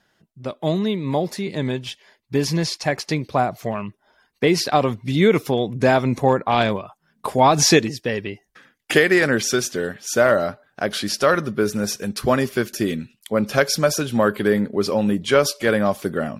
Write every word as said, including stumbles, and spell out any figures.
the only multi-image business texting platform based out of beautiful Davenport, Iowa. Quad Cities, baby. Katie and her sister, Sarah, actually started the business in twenty fifteen when text message marketing was only just getting off the ground.